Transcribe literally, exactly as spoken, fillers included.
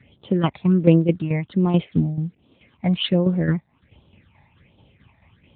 to let him bring the deer to my snow and show her